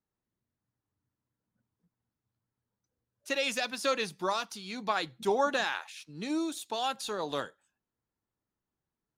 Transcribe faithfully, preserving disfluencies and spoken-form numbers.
Today's episode is brought to you by DoorDash. New sponsor alert.